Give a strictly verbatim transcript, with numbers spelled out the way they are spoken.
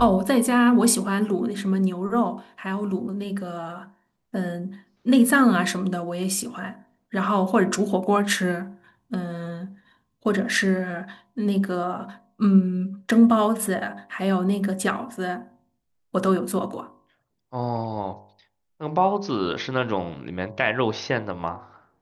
哦，我在家我喜欢卤那什么牛肉，还有卤那个嗯内脏啊什么的，我也喜欢。然后或者煮火锅吃，嗯，或者是那个嗯蒸包子，还有那个饺子，我都有做过。哦，那个包子是那种里面带肉馅的吗？